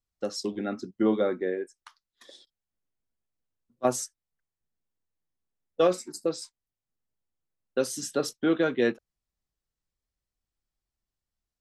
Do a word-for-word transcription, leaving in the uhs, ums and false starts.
das sogenannte Bürgergeld. Was das ist das, das ist das Bürgergeld.